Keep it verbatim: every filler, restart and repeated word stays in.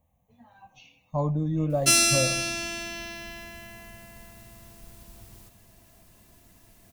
How do you like her?